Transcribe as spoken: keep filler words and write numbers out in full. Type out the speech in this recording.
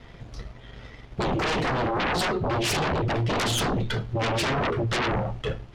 Il diretto dell'uso decide di partire subito, viaggiando tutta la notte.